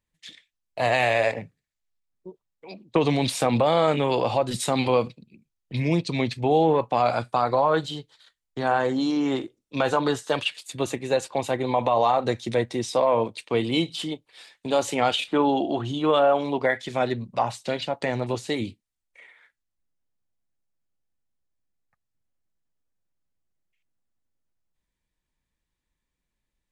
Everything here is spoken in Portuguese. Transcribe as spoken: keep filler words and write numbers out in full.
É, todo mundo sambando, roda de samba muito, muito boa, pa- pagode. E aí, mas ao mesmo tempo, tipo, se você quiser, você consegue uma balada que vai ter só, tipo, elite. Então, assim, eu acho que o, o Rio é um lugar que vale bastante a pena você ir.